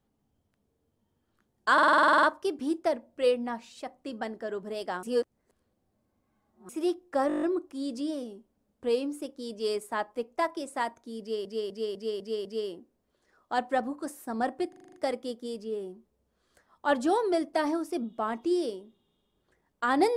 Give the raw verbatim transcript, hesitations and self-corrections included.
आपके भीतर प्रेरणा शक्ति बनकर उभरेगा। श्री कर्म कीजिए, प्रेम से कीजिए, सात्विकता के साथ कीजिए, जे जे जे जे जे और प्रभु को समर्पित करके कीजिए और जो मिलता है उसे बांटिए, आनंद